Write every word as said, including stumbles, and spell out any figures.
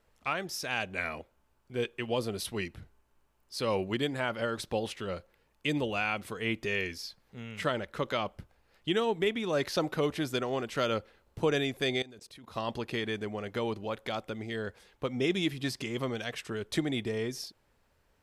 I'm sad now that it wasn't a sweep. So we didn't have Erik Spoelstra in the lab for eight days mm. trying to cook up. You know, maybe like some coaches, they don't want to try to put anything in that's too complicated. They want to go with what got them here. But maybe if you just gave them an extra too many days,